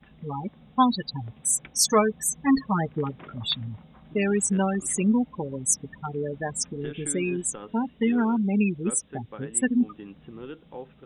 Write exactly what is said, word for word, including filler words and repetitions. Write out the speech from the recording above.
like heart attacks, strokes and high blood pressure. There is no single cause for cardiovascular disease, but there are many risk factors that